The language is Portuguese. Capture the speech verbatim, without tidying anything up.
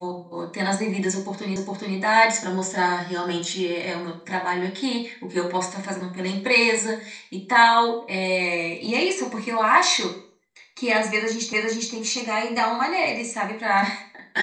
tendo as devidas oportuni oportunidades para mostrar realmente, eh, o meu trabalho aqui, o que eu posso estar fazendo pela empresa e tal. Eh, e é isso, porque eu acho que às vezes a gente vezes a gente tem que chegar e dar uma neles, sabe, pra